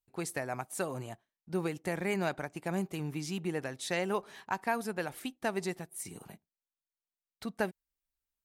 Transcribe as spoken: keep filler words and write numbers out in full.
Questa è l'Amazzonia, dove il terreno è praticamente invisibile dal cielo a causa della fitta vegetazione. Tuttavia